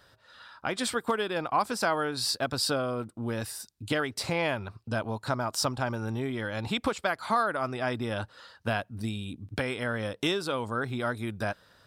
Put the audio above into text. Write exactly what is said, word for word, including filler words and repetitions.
I just recorded an Office Hours episode with Gary Tan that will come out sometime in the new year, and he pushed back hard on the idea that the Bay Area is over. He argued that